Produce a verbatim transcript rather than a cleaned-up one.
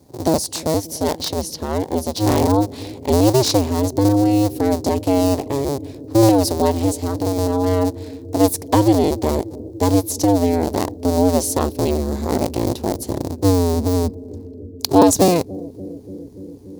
those truths that she was taught as a child, and maybe she has been away for a decade, and who knows what has happened in the lab, but it's evident that, that it's still there, that the Lord is softening her heart again towards him. Mm-hmm. Well, as we